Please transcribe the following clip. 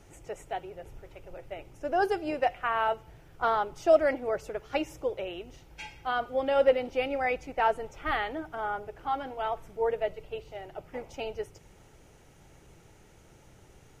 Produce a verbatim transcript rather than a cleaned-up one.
to study this particular thing. So those of you that have um, children who are sort of high school age um, will know that in January two thousand ten, um, the Commonwealth's Board of Education approved changes to